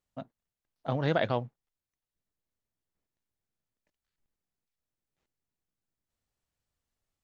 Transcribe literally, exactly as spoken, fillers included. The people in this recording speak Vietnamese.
Ông có thấy vậy không?